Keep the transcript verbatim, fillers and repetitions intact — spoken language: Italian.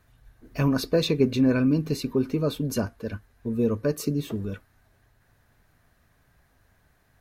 È una specie che generalmente si coltiva su zattera, ovvero pezzi di sughero.